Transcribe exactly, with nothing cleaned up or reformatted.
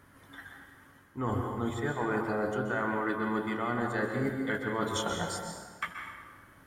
نه. نکته قابل توجه در مورد مدیران جدید ارتباطشان است.